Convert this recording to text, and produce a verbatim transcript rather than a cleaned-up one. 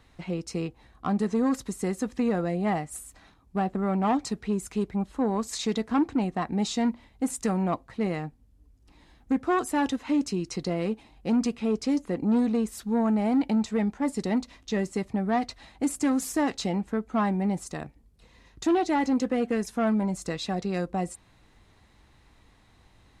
Haiti under the auspices of the O A S. Whether or not a peacekeeping force should accompany that mission is still not clear. Reports out of Haiti today indicated that newly sworn-in interim President Joseph Naret is still searching for a prime minister. Trinidad and Tobago's Foreign Minister Shadi Obaz